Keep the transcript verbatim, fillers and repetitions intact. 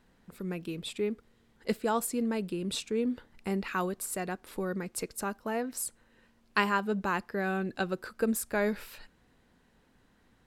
from my game stream. If y'all seen my game stream and how it's set up for my TikTok lives, I have a background of a Kukum scarf